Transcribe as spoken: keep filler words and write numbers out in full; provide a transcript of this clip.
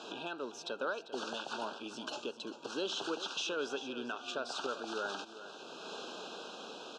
handles to the right is made more easy to get to position, which shows that you do not trust whoever you are in.